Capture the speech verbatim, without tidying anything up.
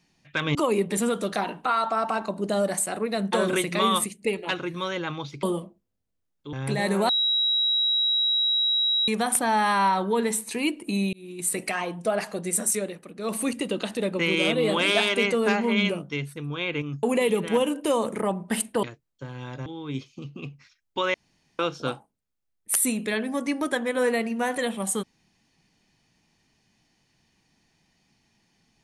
Exactamente. Y empezás a tocar, pa, pa, pa, computadoras, se arruinan Al todo, se cae el ritmo, al sistema, ritmo de la música. todo. Claro, vas, y vas a Wall Street y se caen todas las cotizaciones, porque vos fuiste, tocaste una Se computadora y arruinaste muere todo el esta mundo. gente, se mueren. Un Mira, aeropuerto, rompes todo. Catara- uy, poderoso. Wow. Sí, pero al mismo tiempo también lo del animal, tenés razón.